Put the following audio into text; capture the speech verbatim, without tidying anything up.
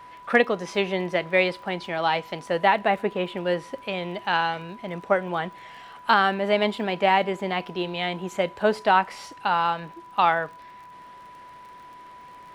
critical decisions at various points in your life, and so that bifurcation was in, um, an important one. Um, as I mentioned, my dad is in academia, and he said postdocs um, are